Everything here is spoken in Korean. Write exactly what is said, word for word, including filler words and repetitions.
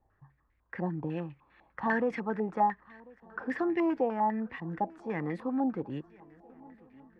그런데 가을에 접어들자 그 선배에 대한 반갑지 않은 소문들이